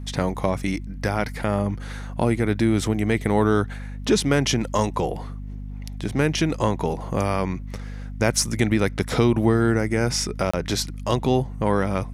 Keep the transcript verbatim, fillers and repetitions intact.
town coffee dot com. All you got to do is when you make an order, just mention Uncle. Just mention Uncle. Um, that's going to be like the code word, I guess. Uh, just Uncle or uh,